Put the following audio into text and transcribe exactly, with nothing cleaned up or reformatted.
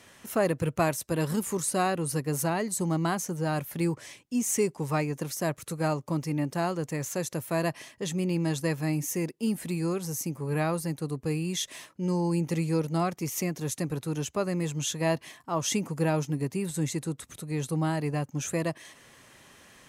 Feira prepara-se para reforçar os agasalhos. Uma massa de ar frio e seco vai atravessar Portugal continental. Até sexta-feira, as mínimas devem ser inferiores a cinco graus em todo o país. No interior norte e centro, as temperaturas podem mesmo chegar aos cinco graus negativos. O Instituto Português do Mar e da Atmosfera